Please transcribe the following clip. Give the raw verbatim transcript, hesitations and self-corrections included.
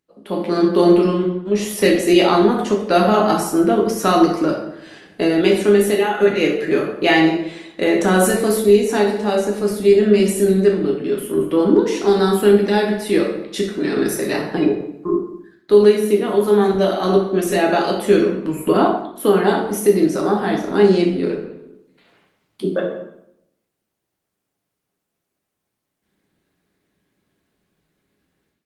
toplanıp dondurulmuş sebzeyi almak çok daha aslında sağlıklı. E, Metro mesela öyle yapıyor. Yani e, taze fasulyeyi sadece taze fasulyenin mevsiminde bulabiliyorsunuz donmuş. Ondan sonra bir daha bitiyor. Çıkmıyor mesela. Hani dolayısıyla o zaman da alıp mesela ben atıyorum buzluğa. Sonra istediğim zaman her zaman yiyebiliyorum gibi.